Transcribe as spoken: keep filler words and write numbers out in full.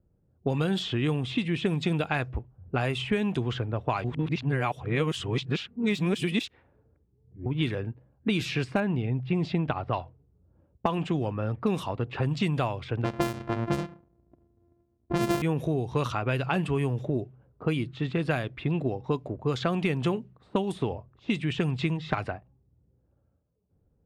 我们使用戏剧圣经的 app 来宣读神的话语，吴艺人历时三年精心打造，帮助我们更好地沉浸到神的。用户和海外的安卓用户可以直接在苹果和谷歌商店中搜索戏剧圣经下载。